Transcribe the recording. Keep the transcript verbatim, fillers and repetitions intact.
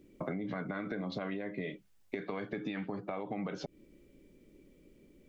Aprendí bastante, no sabía que, que todo este tiempo he estado conversando